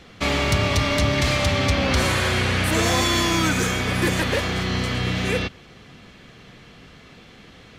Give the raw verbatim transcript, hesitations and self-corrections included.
Food!